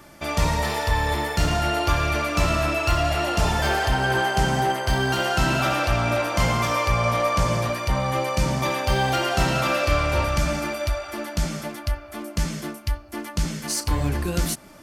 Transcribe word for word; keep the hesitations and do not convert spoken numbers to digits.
Сколько